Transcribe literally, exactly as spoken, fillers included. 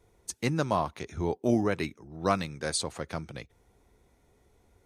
in the market who are already running their software company.